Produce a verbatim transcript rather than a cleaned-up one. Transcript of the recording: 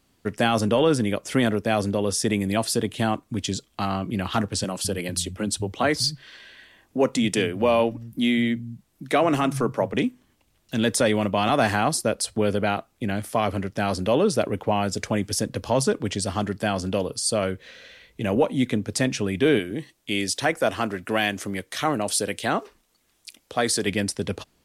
one hundred thousand dollars and you got three hundred thousand dollars sitting in the offset account, which is um, you know one hundred percent offset against your principal place. What do you do? Well, you go and hunt for a property, and let's say you want to buy another house that's worth about you know five hundred thousand dollars. That requires a twenty percent deposit, which is one hundred thousand dollars. So, you know what you can potentially do is take that one hundred grand from your current offset account, place it against the deposit